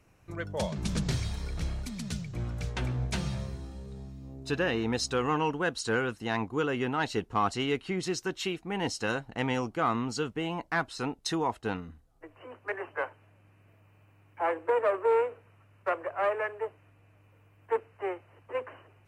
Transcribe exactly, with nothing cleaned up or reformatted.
Report. Today, Mister Ronald Webster of the Anguilla United Party accuses the Chief Minister, Emil Gumbs, of being absent too often. The Chief Minister has been away from the island fifty-six